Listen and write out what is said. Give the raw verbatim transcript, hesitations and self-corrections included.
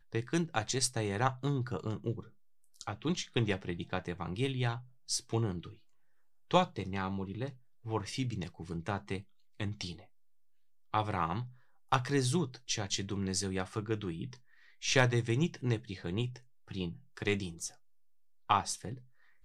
pe când acesta era încă în Ur, atunci când i-a predicat Evanghelia, spunându-i: toate neamurile vor fi binecuvântate în tine. Avraam a crezut ceea ce Dumnezeu i-a făgăduit și a devenit neprihănit prin credință. Astfel,